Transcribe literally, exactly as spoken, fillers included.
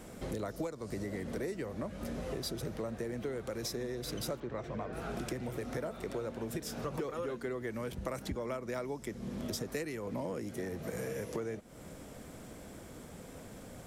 del acuerdo que llegue entre ellos, ¿no? Ese es el planteamiento que me parece sensato y razonable y que hemos de esperar que pueda producirse. Yo, yo creo que no es práctico hablar de algo que es etéreo, ¿no? Y que eh, puede